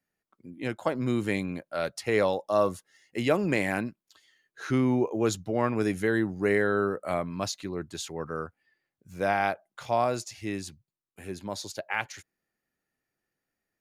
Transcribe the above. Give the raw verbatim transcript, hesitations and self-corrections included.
you know, quite moving uh, tale of a young man who was born with a very rare uh, muscular disorder that caused his his muscles to atrophy.